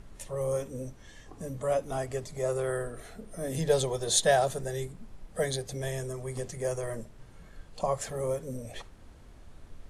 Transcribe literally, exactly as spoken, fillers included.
through it, and then Brett and I get together. He does it with his staff, and then he brings it to me, and then we get together and talk through it. And